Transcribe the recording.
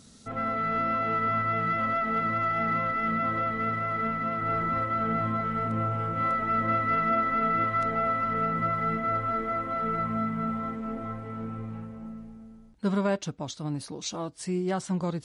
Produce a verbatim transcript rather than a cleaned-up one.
Dobroveče, poštovani slušaoci. Ja sam Gorica